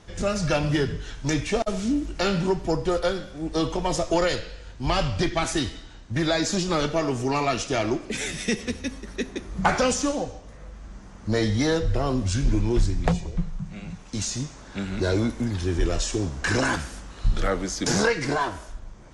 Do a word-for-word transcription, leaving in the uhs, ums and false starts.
Transgambienne. Mais tu as vu un gros porteur, un, euh, comment ça aurait m'a dépassé. Bilaï, si je n'avais pas le volant là, j'étais à l'eau. Attention. Mais hier, dans une de nos émissions, mm. ici, il mm -hmm. y a eu une révélation grave. Gravissime. Très grave.